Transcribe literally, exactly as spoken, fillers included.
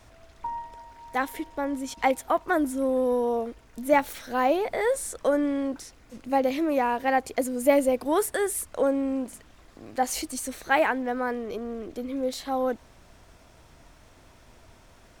Da fühlt man sich, als ob man so sehr frei ist und weil der Himmel ja relativ, also sehr, sehr groß ist und das fühlt sich so frei an, wenn man in den Himmel schaut.